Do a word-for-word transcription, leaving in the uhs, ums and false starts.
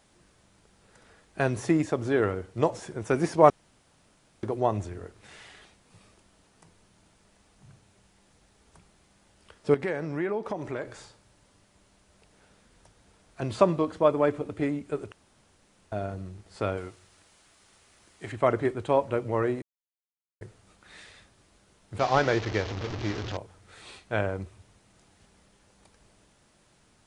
and c sub zero. Not, and so this is why we've got one, zero. So again, real or complex. And some books, by the way, put the p at the top. Um, so if you find a p at the top, don't worry. In fact, I may forget and put the p at the top. Um,